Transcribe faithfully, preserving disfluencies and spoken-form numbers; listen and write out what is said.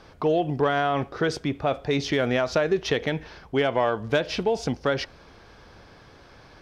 golden brown, crispy puff pastry on the outside of the chicken. We have our vegetables, some fresh